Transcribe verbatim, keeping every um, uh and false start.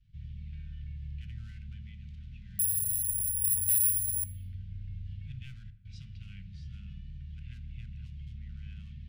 Getting around in my maiden wheelchair. Endeavor sometimes, uh, but having him help pull me around.